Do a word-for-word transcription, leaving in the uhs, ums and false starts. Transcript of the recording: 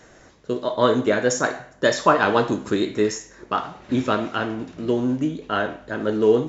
so on the other side that's why I want to create this but if I'm I'm lonely I'm I'm alone